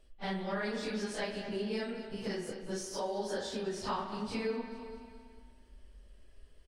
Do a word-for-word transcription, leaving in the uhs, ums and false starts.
and learning she was a psychic medium because the souls that she was talking to